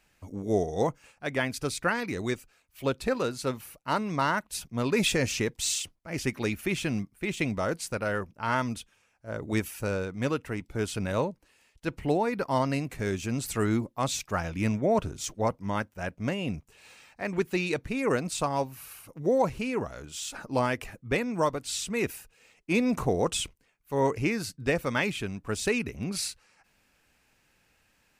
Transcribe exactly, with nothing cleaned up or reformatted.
war against Australia, with flotillas of unmarked militia ships, basically fishing, fishing boats that are armed uh, with uh, military personnel, deployed on incursions through Australian waters. What might that mean? And with the appearance of war heroes like Ben Roberts-Smith in court for his defamation proceedings,